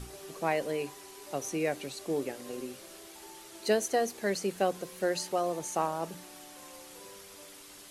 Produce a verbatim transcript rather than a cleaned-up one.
And quietly, "I'll see you after school, young lady." Just as Percy felt the first swell of a sob,